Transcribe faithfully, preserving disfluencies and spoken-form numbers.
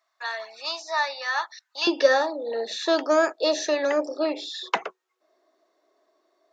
La Vyssaïa Liga, le second échelon russe.